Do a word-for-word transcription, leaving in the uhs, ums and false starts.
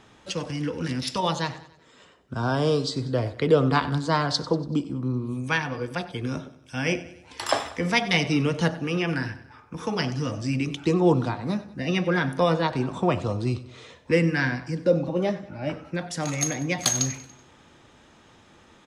cho cái lỗ này nó to ra. Đấy, để cái đường đạn nó ra nó sẽ không bị va vào cái vách này nữa. Đấy, cái vách này thì nó thật mấy anh em là nó không ảnh hưởng gì đến tiếng ồn cả nhá. Đấy, anh em có làm to ra thì nó không ảnh hưởng gì, nên là yên tâm các bác nhé. Đấy, nắp sau này em lại nhét vào này.